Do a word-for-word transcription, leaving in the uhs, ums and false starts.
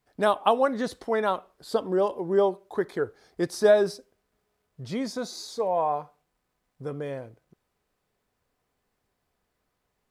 Now, I want to just point out something real, real quick here. It says, Jesus saw the man.